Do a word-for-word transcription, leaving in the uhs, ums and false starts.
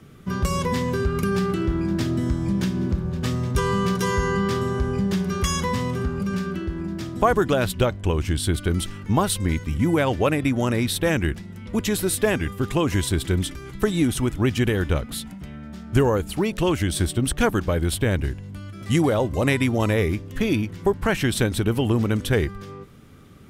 Fiberglass duct closure systems must meet the U L one eighty-one A standard, which is the standard for closure systems for use with rigid air ducts. There are three closure systems covered by this standard. U L one eighty-one A P for pressure-sensitive aluminum tape,